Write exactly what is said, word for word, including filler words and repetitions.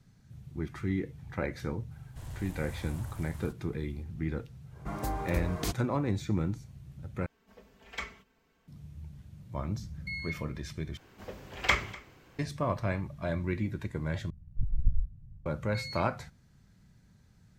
with three triaxial, three direction connected to a billet. And to turn on the instruments, I press once, wait for the display to show. This point of time, I am ready to take a measurement. So I press start.